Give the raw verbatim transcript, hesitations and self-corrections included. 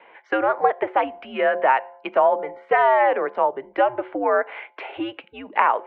So don't let this idea that it's all been said or it's all been done before take you out.